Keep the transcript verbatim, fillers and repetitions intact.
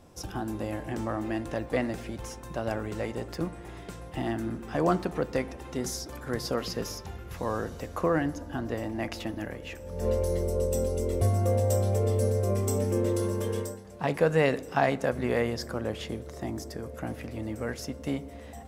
and their environmental benefits that are related to. Um, I want to protect these resources for the current and the next generation. I got the I W A scholarship thanks to Cranfield University.